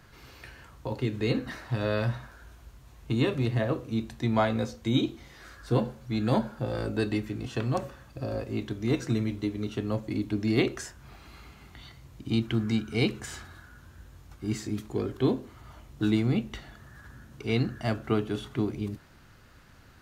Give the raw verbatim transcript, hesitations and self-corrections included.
Okay, then uh, here we have e to the minus t. So we know uh, the definition of uh, e to the x, limit definition of e to the x. E to the x is equal to limit n approaches to in